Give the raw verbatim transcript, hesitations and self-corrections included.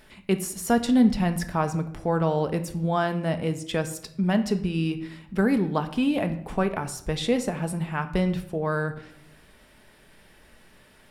It's such an intense cosmic portal. It's one that is just meant to be very lucky and quite auspicious. It hasn't happened for